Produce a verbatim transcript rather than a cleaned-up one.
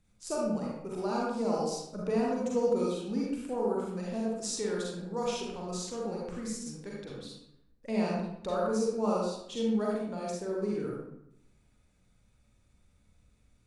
Suddenly, with loud yells, a band of Drilgos leaped forward from the head of the stairs and rushed upon the struggling priests and victims. And, dark as it was, Jim recognized their leader.